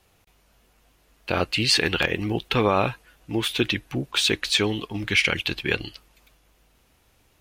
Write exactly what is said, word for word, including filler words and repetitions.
Da dies ein Reihenmotor war, musste die Bugsektion umgestaltet werden.